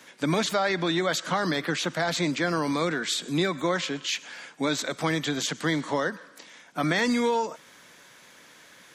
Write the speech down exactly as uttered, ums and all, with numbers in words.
The most valuable U S car maker, surpassing General Motors, Neil Gorsuch, was appointed to the Supreme Court. Emmanuel